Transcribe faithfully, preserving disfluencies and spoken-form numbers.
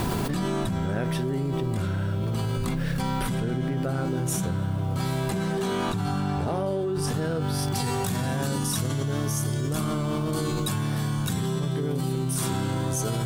Actually, Jemima, prefer to be by myself. It always helps to have someone else along. If my girlfriend sees us